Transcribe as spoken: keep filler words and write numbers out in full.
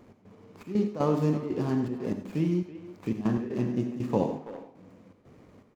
three thousand eight hundred three, three hundred eighty-four.